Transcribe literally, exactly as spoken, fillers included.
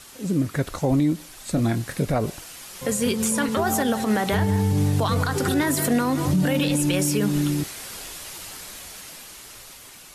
ዝምልከት ክኸውን እዩ ሰናይ ምክትታል እዚ ትሰምዕዎ ዘለኹም መደብ ብቋንቋ ትግርኛ ዝፍኖ ሬድዮ ኤስ ቢ ኤስ እዩ